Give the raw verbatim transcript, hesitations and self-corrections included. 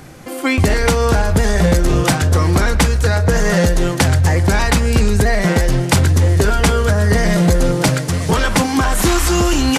Free zero, I beg you. Come on to the bedroom. I try to use it. Don't know my head. Wanna put my Zuzu in